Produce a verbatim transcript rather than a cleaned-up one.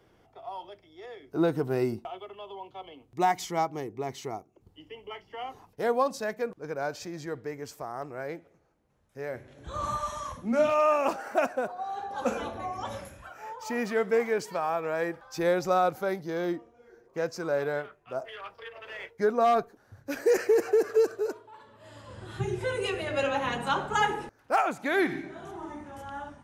Oh, look at you. Look at me. I got another one coming. Blackstrap, mate, Blackstrap. You think Blackstrap? Here, one second. Look at that. She's your biggest fan, right? Here. No! She's your biggest fan, right? Cheers, lad. Thank you. Catch you later. I'll see you, I'll see you another day. Good luck. You could have given me a bit of a heads up, like. That was good.